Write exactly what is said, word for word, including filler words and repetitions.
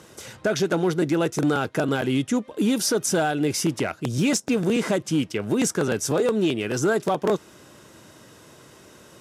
Также это можно делать на канале YouTube и в социальных сетях. Если вы хотите высказать свое мнение или задать вопрос